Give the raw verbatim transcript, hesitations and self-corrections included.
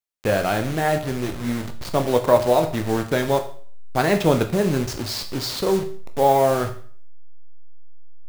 that I imagine that you stumble across a lot of people who are saying, well, financial independence is, is so far